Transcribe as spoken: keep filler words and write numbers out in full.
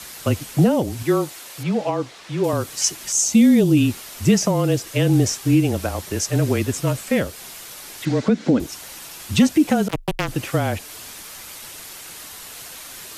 Like, no, you're you are you are serially dishonest and misleading about this in a way that's not fair. Two more quick points. Just because I want the trash